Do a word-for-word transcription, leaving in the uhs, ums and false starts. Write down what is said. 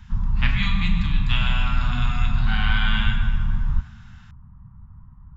Have you been to the